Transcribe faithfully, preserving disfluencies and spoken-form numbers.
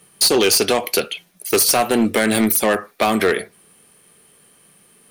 The council is adopted the southern Burnhamthorpe boundary.